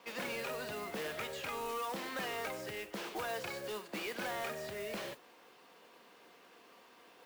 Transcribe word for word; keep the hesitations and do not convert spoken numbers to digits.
views of every true romantic west of the Atlantic.